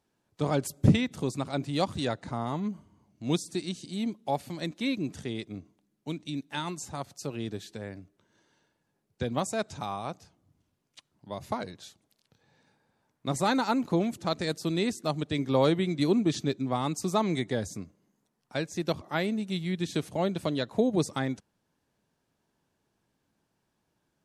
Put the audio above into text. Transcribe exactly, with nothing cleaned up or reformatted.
Doch als Petrus nach Antiochia kam, musste ich ihm offen entgegentreten und ihn ernsthaft zur Rede stellen. Denn was er tat, war falsch. Nach seiner Ankunft hatte er zunächst noch mit den Gläubigen, die unbeschnitten waren, zusammengegessen. Als jedoch einige jüdische Freunde von Jakobus eintraten,